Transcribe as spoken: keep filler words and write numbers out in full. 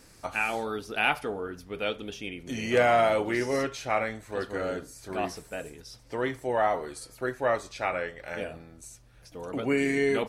hours afterwards without the machine even being Yeah, on. we were chatting for a good three, gossip Betties. three, four hours. Three, four hours of chatting, and yeah. Story, but we no